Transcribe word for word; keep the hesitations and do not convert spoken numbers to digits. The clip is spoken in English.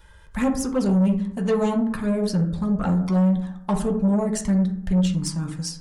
Perhaps it was only that the round curves and plump outline offered more extended pinching surface.